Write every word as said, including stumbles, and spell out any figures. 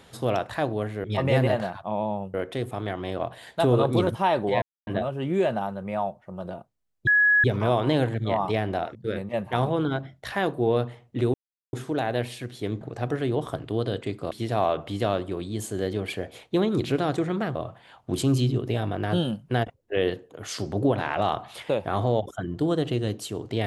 错了，泰国是缅甸的泰，哦，是这方面没有。那可能不是泰国，可能是越南的庙什么的。也没有，那个是缅甸的，对。然后呢，泰国流出来的视频，它不是有很多的这个比较比较有意思的就是，因为你知道，就是卖个五星级酒店嘛，那那呃数不过来了。对。然后很多的这个酒店。